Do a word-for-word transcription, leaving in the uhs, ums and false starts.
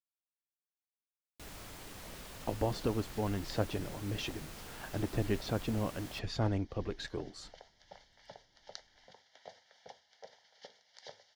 Albosta was born in Saginaw, Michigan, and attended Saginaw and Chesaning public schools.